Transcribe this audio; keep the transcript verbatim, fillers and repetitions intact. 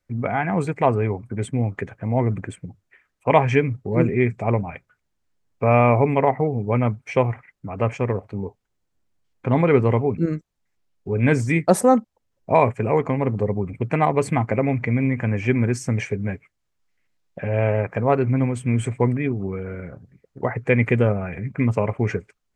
بقى يعني عاوز يطلع زيهم بجسمهم كده، كان معجب بجسمهم. فراح جيم وقال مم. ايه تعالوا معايا. فهم راحوا، وانا بشهر بعدها بشهر رحت له. كانوا هم اللي بيدربوني. مم. والناس دي اصلا. اه في الاول كانوا هم اللي بيدربوني، كنت انا بسمع كلامهم كمني، كان الجيم لسه مش في دماغي. آه كان واحد منهم اسمه يوسف وجدي، وواحد تاني كده يمكن ما تعرفوش انت.